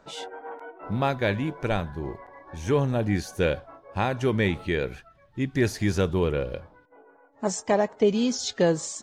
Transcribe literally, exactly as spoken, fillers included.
Magali Prado, jornalista, radiomaker e pesquisadora. As características